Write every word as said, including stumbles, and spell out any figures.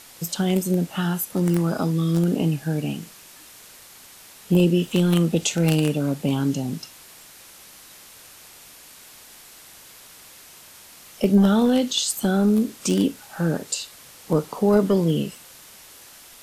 those times in the past when you were alone and hurting, maybe feeling betrayed or abandoned. Acknowledge some deep hurt or core belief